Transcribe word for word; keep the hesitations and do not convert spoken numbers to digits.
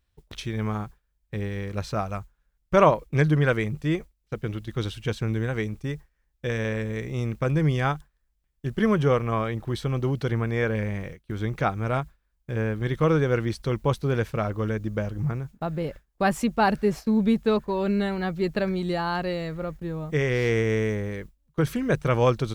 il cinema e la sala. Però nel duemilaventi, sappiamo tutti cosa è successo nel duemilaventi, eh, in pandemia, il primo giorno in cui sono dovuto rimanere chiuso in camera, eh, mi ricordo di aver visto Il posto delle fragole di Bergman. Vabbè, qua si parte subito con una pietra miliare proprio. E quel film mi ha travolto